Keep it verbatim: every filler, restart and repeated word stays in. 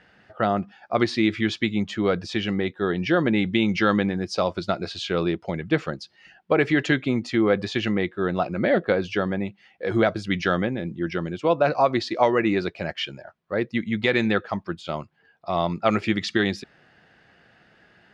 background. Obviously, if you're speaking to a decision maker in Germany, being German in itself is not necessarily a point of difference. But if you're talking to a decision maker in Latin America as Germany, who happens to be German and you're German as well, that obviously already is a connection there, right? You you get in their comfort zone. Um, I don't know if you've experienced it.